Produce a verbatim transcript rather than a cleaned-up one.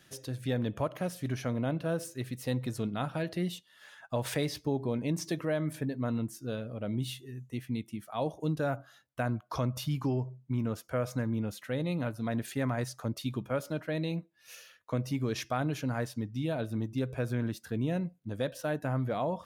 Wir haben den Podcast, wie du schon genannt hast, effizient, gesund, nachhaltig. Auf Facebook und Instagram findet man uns äh, oder mich äh, definitiv auch unter dann Contigo Personal Training. Also meine Firma heißt Contigo Personal Training. Contigo ist Spanisch und heißt mit dir, also mit dir persönlich trainieren. Eine Webseite haben wir auch,